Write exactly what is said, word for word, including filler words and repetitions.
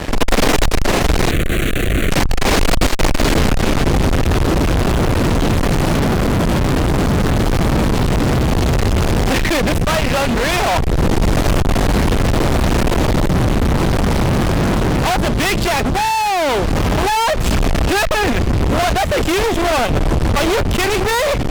This fight is unreal! Oh, it's a big jack! Whoa! What? Dude! What? That's a huge one! Are you kidding me?